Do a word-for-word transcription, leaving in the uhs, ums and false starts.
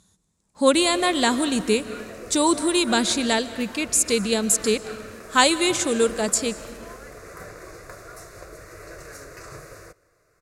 হরিয়ানার লাহলিতে Chowdhury বাঁশিলাল cricket stadium state highway ষোলোর কাছে